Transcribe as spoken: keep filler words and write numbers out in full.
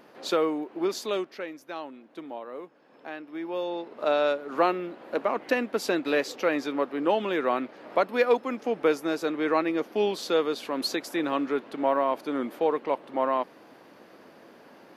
So we'll slow trains down tomorrow, and we will uh, run about ten percent less trains than what we normally run, but we're open for business and we're running a full service from sixteen hundred tomorrow afternoon, four o'clock tomorrow afternoon.